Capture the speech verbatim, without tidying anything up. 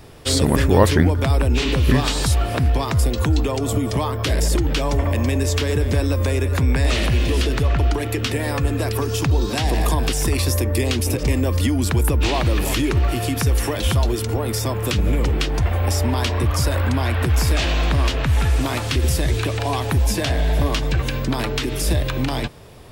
So much for watching. Peace. Unboxing kudos, we rock that pseudo administrative elevator command. We build it up or break it down in that virtual lab. From conversations to games to interviews with a broader view. He keeps it fresh, always brings something new. It's Mike the Tech, Mike the Tech, huh? Mike the Tech, the architect, huh? Mike the Tech, Mike.